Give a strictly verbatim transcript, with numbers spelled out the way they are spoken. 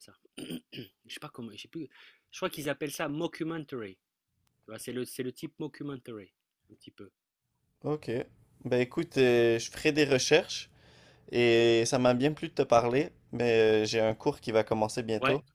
ça. Je sais pas comment, je sais plus. Je crois qu'ils appellent ça mockumentary. C'est le, c'est le type mockumentary, un petit peu. Ok. Ben écoute, euh, je ferai des recherches et ça m'a bien plu de te parler, mais euh, j'ai un cours qui va commencer Ouais. bientôt.